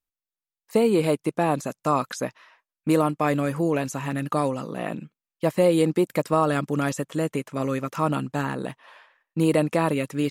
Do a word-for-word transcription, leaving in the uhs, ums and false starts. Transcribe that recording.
Feiji heitti päänsä taakse, Milan painoi huulensa hänen kaulalleen, ja Feijin pitkät vaaleanpunaiset letit valuivat hanan päälle, niiden kärjet